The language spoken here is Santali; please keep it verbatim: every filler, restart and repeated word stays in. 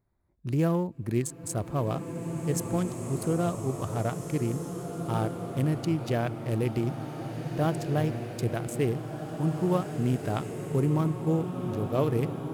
ᱞᱤᱭᱟᱳ ᱜᱨᱤᱥ ᱥᱟᱯᱷᱟᱣᱟᱜ ᱥᱯᱚᱧᱪ, ᱩᱥᱟᱹᱨᱟ ᱩᱯ ᱦᱟᱨᱟᱜ ᱠᱨᱤᱢ ᱟᱨ energizer L E D torchlight ᱪᱮᱫᱟᱜ ᱥᱮ ᱩᱝᱠᱩᱣᱟᱜ ᱱᱤᱛᱟᱜ ᱯᱚᱨᱤᱢᱟᱱ ᱠᱚ ᱡᱚᱜᱟᱣ ᱨᱮ